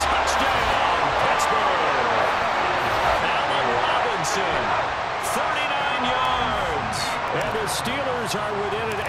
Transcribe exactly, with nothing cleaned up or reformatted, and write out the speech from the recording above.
Touchdown, Pittsburgh. Allen Robinson, thirty-nine yards. And the Steelers are within an